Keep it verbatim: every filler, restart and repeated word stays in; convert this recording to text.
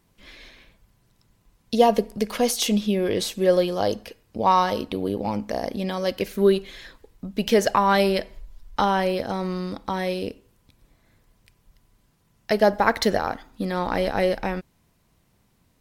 yeah, the, the question here is really like, why do we want that? You know, like if we, because I, I, um, I, I got back to that, you know, I, I, I'm,